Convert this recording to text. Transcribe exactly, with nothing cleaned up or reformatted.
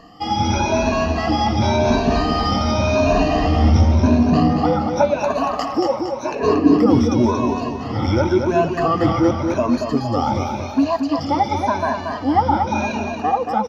Ghost World, the underground comic book comes to life. We have to get Dennis on that. Yeah.